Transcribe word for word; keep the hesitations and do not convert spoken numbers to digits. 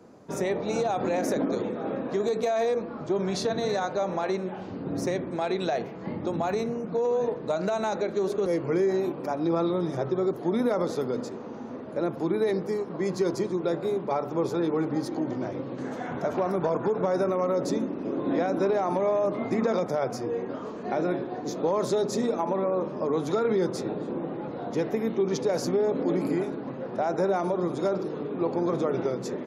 Safely आप रह सकते हो, क्योंकि क्या है जो मिशन है यहाँ का मारीन सेफ मारीन लाइफ, तो मारीन को गंदा ना करके उसको ये कार्निवाल निहाती भाग पुरी रे आवश्यक अच्छे कहीं पुरी रे एमती बीच अच्छी जोटा कि भारत वर्ष ये बीच कौटी ना ताको आम भरपूर फायदा नबार अच्छी। या देहरे आमर दीटा कथा अच्छी, स्पोर्ट्स अच्छी, आमर रोजगार भी अच्छी। जेतिकी टूरिस्ट आसबे पुरी की ता देहरे आमर रोजगार लोकंर जड़ित अच्छे।